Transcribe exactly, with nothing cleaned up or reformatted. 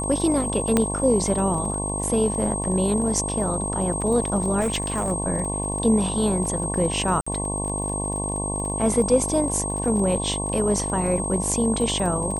We cannot get any clues at all, save that the man was killed by a bullet of large caliber in the hands of a good shot. As the distance from which it was fired would seem to show,